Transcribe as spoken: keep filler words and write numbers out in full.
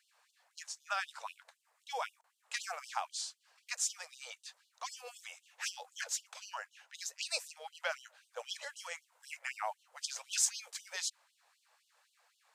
It's nine o'clock. Go out. Get out of the house. Get something to eat. Go to a movie. Hell, get some porn. Because anything will be better than what you're doing right now, which is listening to this